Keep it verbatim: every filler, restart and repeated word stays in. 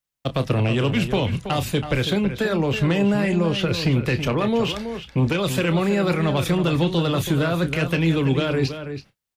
La patrona y el obispo hace presente a los MENA y los sin techo. Hablamos de la ceremonia de renovación del voto de la ciudad que ha tenido lugar